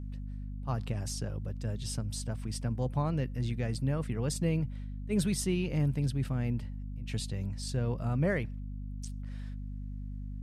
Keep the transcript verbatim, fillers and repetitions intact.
podcast. So, but uh, just some stuff we stumble upon that, as you guys know, if you're listening, things we see and things we find interesting. So, uh, Mary,